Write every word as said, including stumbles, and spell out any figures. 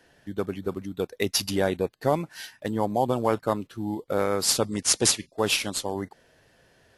w w w dot a t d i dot com, and you're more than welcome to uh, submit specific questions or requests